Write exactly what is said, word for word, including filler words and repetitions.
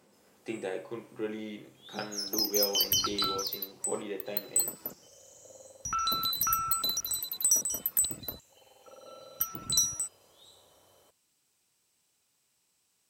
thing that I couldn't really can't do well and they was in poly that time and